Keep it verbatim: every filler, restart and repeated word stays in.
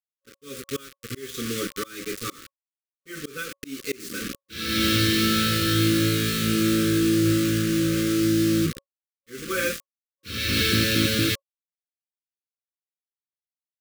twelve o'clock, here's some more dry guitar. Here without the eighth pedal. Here's with.